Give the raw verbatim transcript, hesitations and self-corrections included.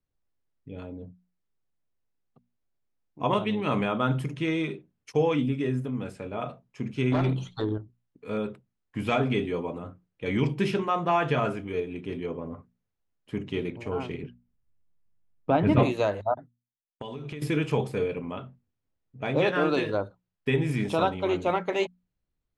Yani. Ama Yani bilmiyorum ya, ben Türkiye'yi çoğu ili gezdim mesela. ben de Türkiye'yi Türkiye'yim. e, güzel geliyor bana. Ya yurt dışından daha cazibeli geliyor bana Türkiye'deki çoğu Yani. şehir. Bence de Mesela güzel ya. Balıkesir'i çok severim ben. Ben Evet, orada genelde güzel. deniz insanıyım Çanakkale, hani. Çanakkale